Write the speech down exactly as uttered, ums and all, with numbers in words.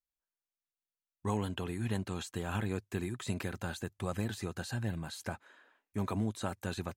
Roland oli yhdentoista ja harjoitteli yksinkertaistettua versiota sävelmästä, jonka muut saattaisivat